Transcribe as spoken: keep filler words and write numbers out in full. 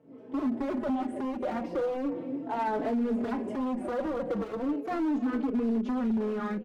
He's good the next week, actually, um, and he's back two weeks later with the baby. Farmers Market Manager and we are